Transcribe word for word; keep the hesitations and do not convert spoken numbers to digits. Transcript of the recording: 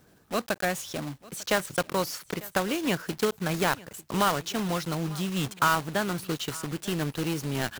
Вот такая схема. Сейчас запрос в представлениях идет на яркость. Мало чем можно удивить. А в данном случае в событийном туризме